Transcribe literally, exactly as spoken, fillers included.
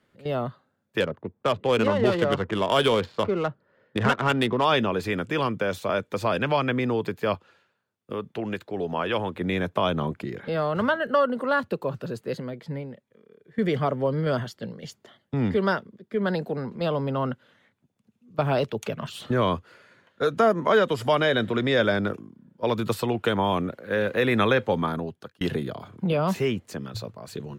Joo. Tiedät, kun taas toinen joo, on bussipysäkillä ajoissa, kyllä. niin hän, hän niin kuin aina oli siinä tilanteessa, että sai ne vaan ne minuutit ja tunnit kulumaan johonkin niin, että aina on kiire. Joo, no mä no, niin kuin lähtökohtaisesti esimerkiksi niin hyvin harvoin myöhästyn mistään. Mm. Kyllä mä, kyllä mä niin kuin mieluummin on vähän etukenossa. Joo. Tämä ajatus vaan eilen tuli mieleen. Aloitin tuossa lukemaan Elina Lepomäen uutta kirjaa. Joo. seitsemänsataa sivun